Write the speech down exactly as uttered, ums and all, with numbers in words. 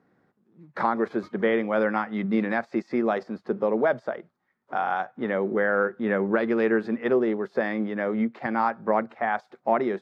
Congress was debating whether or not you'd need an F C C license to build a website. Uh, you know, where, you know, regulators in Italy were saying, you know, you cannot broadcast audio